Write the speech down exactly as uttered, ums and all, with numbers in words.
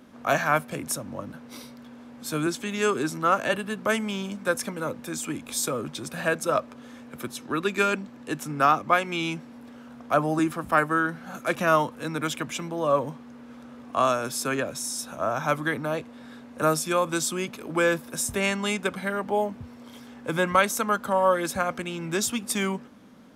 I have paid someone. So this video is not edited by me. That's coming out this week. So just a heads up. If it's really good, it's not by me. I will leave her Fiverr account in the description below. Uh, so yes, uh, have a great night. And I'll see y'all this week with Stanley, the Parable. And then My Summer Car is happening this week too.